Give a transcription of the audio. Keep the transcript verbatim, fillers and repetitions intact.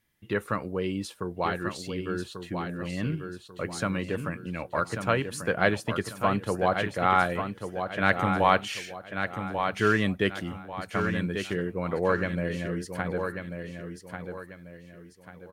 different ways for wide different receivers for to wide win, receivers like so many different, you know, like archetypes that I just think it's fun to watch a guy, fun to watch and I can watch, and I can watch Jurian Dickey, who's coming in this year, going to Oregon there, you know, he's kind of Oregon there, you know, he's kind of Oregon there, you know, he's kind of